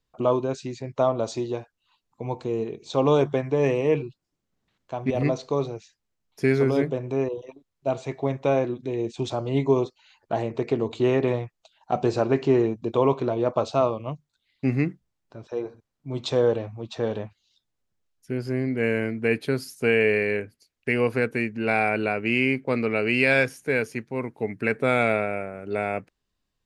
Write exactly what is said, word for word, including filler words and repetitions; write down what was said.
aplaude así sentado en la silla, como que solo depende de él cambiar Ujú. las cosas, Sí, sí, solo sí. depende de él darse cuenta del- de, sus amigos, la gente que lo quiere, a pesar de que de todo lo que le había pasado, ¿no? Ujú. Entonces, muy chévere, muy chévere. Sí, sí, de, de hecho, este, digo, fíjate, la, la vi, cuando la vi ya, este, así por completa, la